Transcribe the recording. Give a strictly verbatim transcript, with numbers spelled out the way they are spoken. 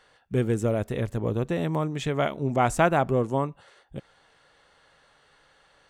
به وزارت ارتباطات اعمال میشه و اون وسط ابراروان